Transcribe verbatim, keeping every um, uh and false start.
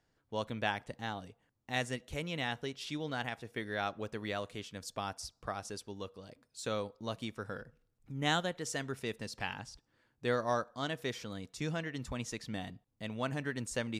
Welcome back to Allie. As a Kenyan athlete, she will not have to figure out what the reallocation of spots process will look like. So lucky for her. Now that December fifth has passed, there are unofficially two hundred twenty-six men and one hundred seventy-three